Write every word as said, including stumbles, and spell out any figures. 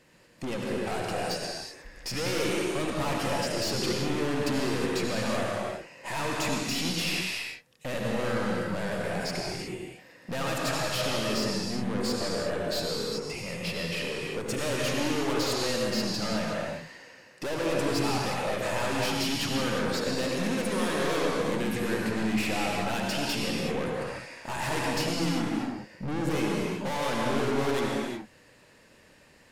The Empathy Podcast. Today on the podcast, the subject near and dear to my heart, how to teach and learn laryngoscopy. Now, I've touched on this in numerous other episodes tangentially, but today I just really want to spend some time delving into this topic of how you should teach learners, and then even if you're on your own, even if you're in a community shop and not teaching anymore, uh, how to continue moving on, moving, learning